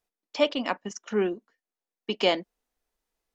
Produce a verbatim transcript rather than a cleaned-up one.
taking up his crook, began